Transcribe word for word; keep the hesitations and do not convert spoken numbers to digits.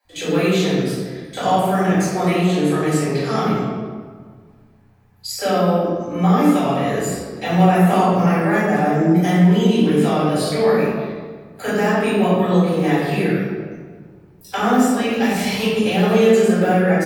situations to offer an explanation for missing time. So my thought is, and what I thought when I read that, I immediately thought of the story, could that be what we're looking at here? Honestly, I think aliens is a better explanation.